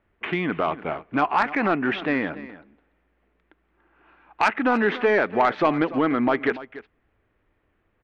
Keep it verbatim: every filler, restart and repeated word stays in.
keen about that. Now, I can understand. I can understand why some women might get